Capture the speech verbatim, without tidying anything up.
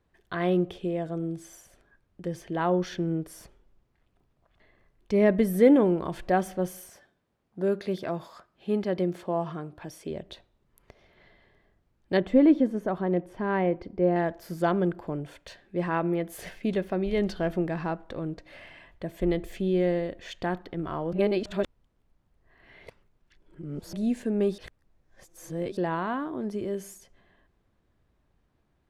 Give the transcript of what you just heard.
Einkehrens, des Lauschens, der Besinnung auf das, was wirklich auch hinter dem Vorhang passiert. Natürlich ist es auch eine Zeit der Zusammenkunft. Wir haben jetzt viele Familientreffen gehabt und da findet viel statt im Außen. Die für mich ist klar und sie ist